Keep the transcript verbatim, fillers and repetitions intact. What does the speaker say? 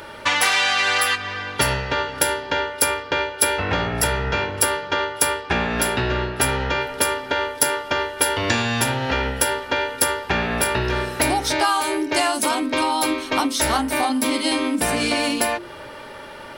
Hoch stand der Sanddorn am Strand von Hiddensee.